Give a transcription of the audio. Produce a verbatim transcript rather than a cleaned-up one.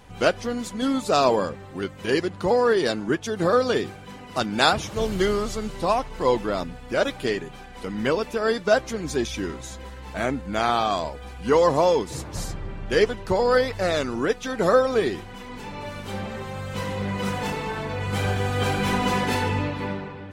Veterans News Hour with David Corey and Richard Hurley, a national news and talk program dedicated to military veterans issues. And now, your hosts, David Corey and Richard Hurley.